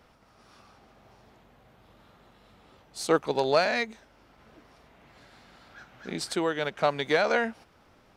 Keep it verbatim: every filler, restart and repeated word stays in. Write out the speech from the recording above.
Circle the leg. These two are going to come together.